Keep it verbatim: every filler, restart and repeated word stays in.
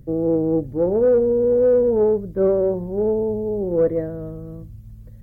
Убов до горя